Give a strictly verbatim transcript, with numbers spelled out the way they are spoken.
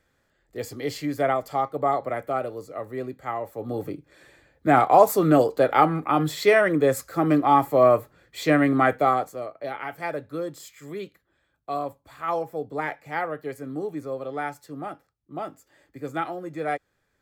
There's some issues that I'll talk about, but I thought it was a really powerful movie. Now, also note that I'm I'm sharing this coming off of sharing my thoughts. Uh, I've had a good streak of powerful Black characters in movies over the last two month, months because not only did I